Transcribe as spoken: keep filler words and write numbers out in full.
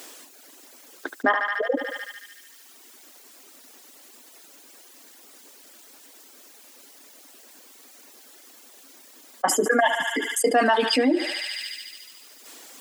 Marco. Ah, c'est pas, c'est pas Marie Curie?